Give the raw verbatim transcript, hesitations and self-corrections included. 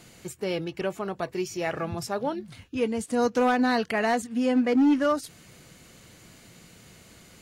este micrófono Patricia Romo Sagún. Y en este otro, Ana Alcaraz, bienvenidos.